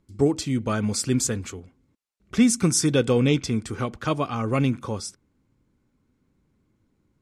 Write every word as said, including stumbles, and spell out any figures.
brought to you by Muslim Central. Please consider donating to help cover our running costs.